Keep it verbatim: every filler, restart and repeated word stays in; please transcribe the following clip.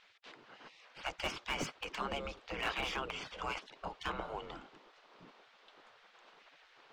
Cette espèce est endémique de la région du Sud-Ouest au Cameroun.